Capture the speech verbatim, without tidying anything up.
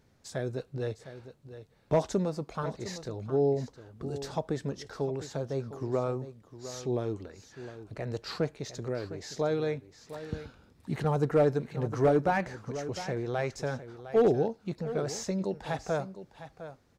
so that the, so that the bottom of the plant is still warm, but the top is much cooler, so they grow slowly. Again, the trick is to grow these slowly. You can either grow them in a grow bag, which we'll show you later, or you can grow a single pepper